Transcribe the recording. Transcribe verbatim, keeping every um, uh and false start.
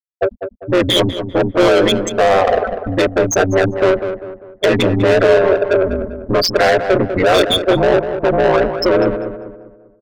desde mi punto de vista de pensamiento, el dinero nos trae felicidad y como, como esto